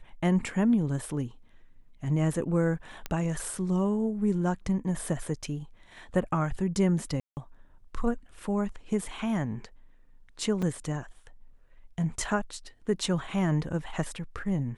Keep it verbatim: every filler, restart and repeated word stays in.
and tremulously, and as it were by a slow, reluctant necessity, that Arthur Dimmesdale put forth his hand, chill as death, and touched the chill hand of Hester Prynne.